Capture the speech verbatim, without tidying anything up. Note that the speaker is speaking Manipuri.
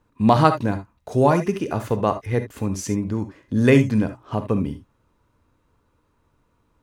ꯃꯍꯥꯛꯅ ꯈ꯭ꯋꯥꯏꯗꯒꯤ ꯑꯐꯕ ꯍꯦꯗꯐꯣꯟꯁꯤꯡꯗꯨ ꯂꯩꯗꯨꯅ ꯍꯥꯞꯄꯝꯃꯤ꯫